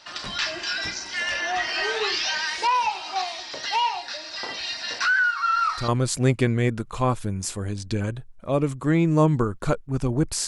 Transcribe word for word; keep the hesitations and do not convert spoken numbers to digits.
Thomas Lincoln made the coffins for his dead out of green lumber cut with a whip